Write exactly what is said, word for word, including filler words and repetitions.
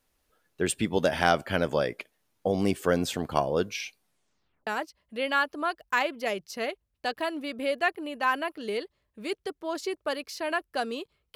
There's people that have kind of like only friends from college. जाँच ऋणात्मक आबि जाइत छै तखन विभेदक निदानक लेल वित्त पोषित परीक्षणक कमी